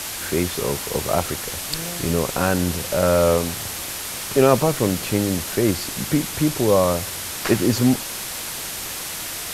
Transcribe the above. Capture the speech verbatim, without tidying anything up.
face of, of Africa, yeah. you know, and, um, you know, apart from changing the face, pe people are, it, it's,